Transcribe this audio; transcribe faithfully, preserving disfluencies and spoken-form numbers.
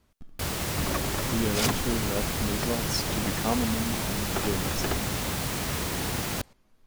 He eventually left Nissos to become a monk in Damascus.